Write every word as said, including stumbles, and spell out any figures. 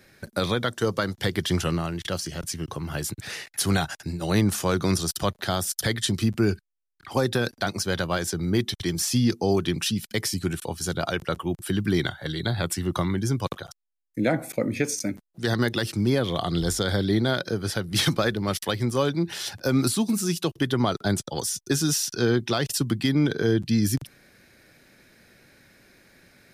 Redakteur beim Packaging Journal, und ich darf Sie herzlich willkommen heißen zu einer neuen Folge unseres Podcasts Packaging People. Heute dankenswerterweise mit dem C E O, dem Chief Executive Officer der Allplan Group, Philipp Lehner. Herr Lehner, herzlich willkommen in diesem Podcast. Vielen Dank, freut mich jetzt zu sein. Wir haben ja gleich mehrere Anlässe, Herr Lehner, äh, weshalb wir beide mal sprechen sollten. Ähm, suchen Sie sich doch bitte mal eins aus. Ist es äh, gleich zu Beginn äh, die siebte